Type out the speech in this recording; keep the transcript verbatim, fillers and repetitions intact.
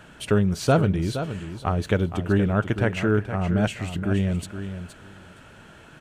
during the seventies. Uh, he's got a degree in architecture, uh, master's degree in